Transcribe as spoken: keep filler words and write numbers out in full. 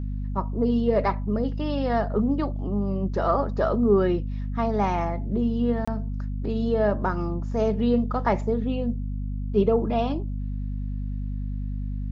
hoặc đi đặt mấy cái ứng dụng chở chở người, hay là đi đi bằng xe riêng, có tài xế riêng thì đâu đáng.